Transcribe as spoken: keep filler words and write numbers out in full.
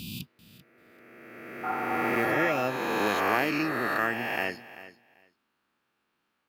Thereof was widely regarded as